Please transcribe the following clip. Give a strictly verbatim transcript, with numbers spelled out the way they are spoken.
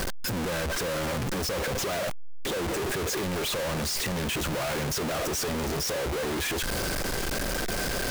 that uh, is like a flat plate that fits in your saw and it's ten inches wide, and it's about the same as a saw blade. It's just